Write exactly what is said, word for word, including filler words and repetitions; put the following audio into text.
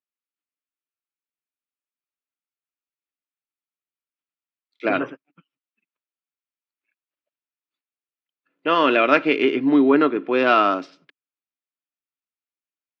Claro. No, la verdad que e es muy bueno que puedas